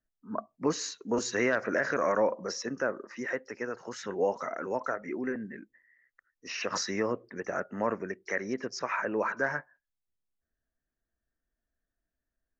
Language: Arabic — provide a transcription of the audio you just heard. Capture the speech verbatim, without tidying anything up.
ما- بص بص هي في الاخر اراء، بس انت في حته كده تخص الواقع. الواقع بيقول ان ال- الشخصيات بتاعت مارفل اتكريتت صح لوحدها.